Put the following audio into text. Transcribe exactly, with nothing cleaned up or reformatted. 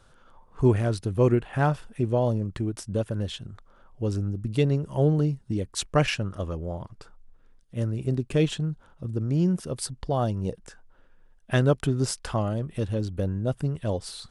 who has devoted half a volume to its definition, was in the beginning only the expression of a want, and the indication of the means of supplying it, and up to this time it has been nothing else.